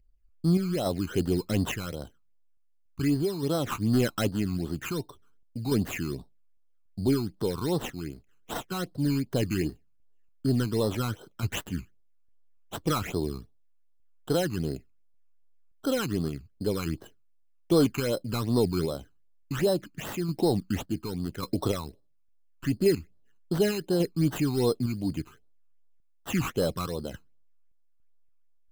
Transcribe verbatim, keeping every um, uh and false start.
Не я выходил Анчара. Привел раз мне один мужичок гончую. Был то рослый, статный кобель, и на глазах очки. Спрашиваю: краденый? Краденый, говорит. Только давно было. Зять щенком из питомника украл. Теперь за это ничего не будет. Чистая порода.